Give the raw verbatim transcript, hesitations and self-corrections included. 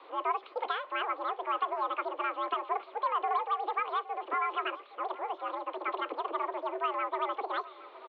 todos e por cá, claro, obviamente, com a pandemia da Covid dezenove em pleno surto, o tema do momento é o exemplo gesto dos valores relevantes. A única coisa, senhor Ministro, principal, que terá por dentro de todos os dias um plano aos aguendas profissionais.